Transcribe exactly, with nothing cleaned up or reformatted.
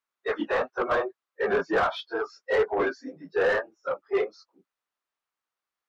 Evidentamein ein ils jasters era buca ils indigens emprems cu.